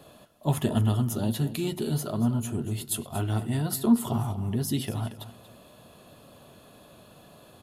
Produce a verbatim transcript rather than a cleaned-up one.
Auf der anderen Seite geht es aber natürlich zuallererst um Fragen der Sicherheit.